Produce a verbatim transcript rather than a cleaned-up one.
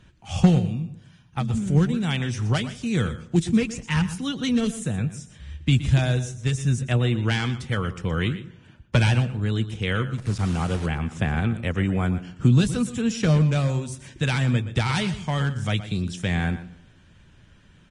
home of the forty-niners right here, which makes absolutely no sense because this is L A Ram territory. But I don't really care because I'm not a Ram fan. Everyone who listens to the show knows that I am a die-hard Vikings fan.